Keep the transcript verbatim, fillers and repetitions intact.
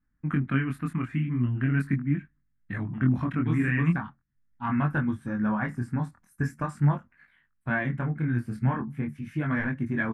ممكن طيب استثمر فيه من غير ريسك كبير، يعني من غير مخاطرة بص كبيرة بص يعني. ع- عامة بص، لو عايز تستثمر تستثمر فانت ممكن الاستثمار في في فيها مجالات كتير قوي.